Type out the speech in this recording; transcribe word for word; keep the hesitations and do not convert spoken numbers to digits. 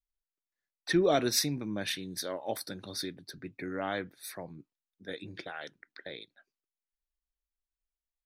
Two other simple machines are often considered to be derived from the inclined plane.